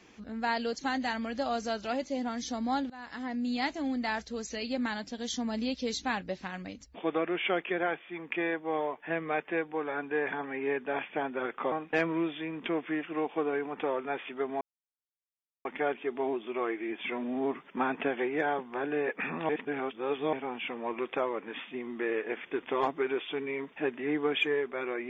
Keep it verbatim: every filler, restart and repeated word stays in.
و لطفاً در مورد آزادراه تهران شمال و اهمیت اون در توسعه مناطق شمالی کشور بفرمایید. خدا رو شاکر هستیم که با همت بلند همه دستاندرکاران امروز این توفیق رو خدای متعال نصیب ما کرد که با حضور آقای رئیس جمهور منطقه اول تهران شمال رو توانستیم به افتتاح برسونیم. هدیه‌ای باشه برای